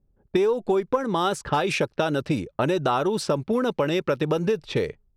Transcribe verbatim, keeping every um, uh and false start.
તેઓ કોઈપણ માંસ ખાઈ શકતા નથી અને દારૂ સંપૂર્ણપણે પ્રતિબંધિત છે.